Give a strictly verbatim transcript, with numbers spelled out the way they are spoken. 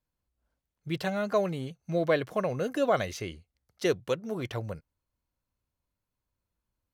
बिथाङा गावनि मबाइल फनावनो गोबानायसै। जोबोद मुगैथावमोन!